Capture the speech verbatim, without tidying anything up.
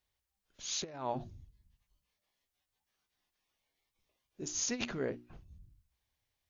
shall the secret